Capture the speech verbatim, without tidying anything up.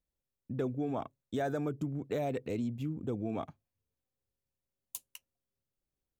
da goma ya zama dubu ɗaya da ɗari biyu da goma.